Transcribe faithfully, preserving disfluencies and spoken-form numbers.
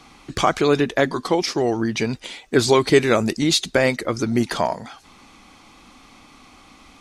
The populated agricultural region is located on the east bank of the Mekong.